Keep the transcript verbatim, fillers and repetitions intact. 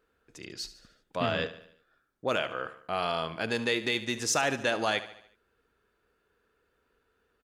these, but mm. whatever. Um, and then they, they, they decided that like,